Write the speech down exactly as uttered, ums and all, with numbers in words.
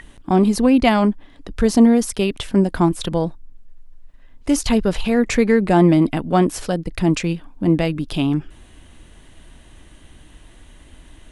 On his way down, the prisoner escaped from the constable. This type of hair-trigger gunman at once fled the country when Begbie came.